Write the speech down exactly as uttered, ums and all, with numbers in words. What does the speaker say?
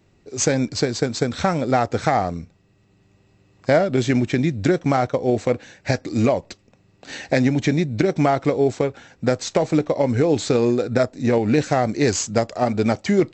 zijn, zijn, zijn, zijn gang laten gaan. Ja, dus je moet je niet druk maken over het lot. En je moet je niet druk maken over dat stoffelijke omhulsel dat jouw lichaam is, dat aan de natuur